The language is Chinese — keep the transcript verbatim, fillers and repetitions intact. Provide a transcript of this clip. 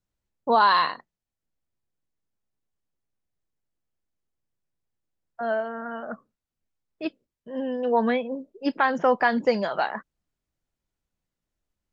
哇，呃，一嗯，我们一般都干净了吧？